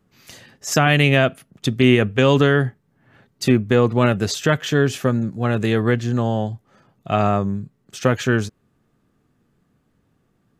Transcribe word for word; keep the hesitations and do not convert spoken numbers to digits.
signing up to be a builder, to build one of the structures from one of the original um, structures.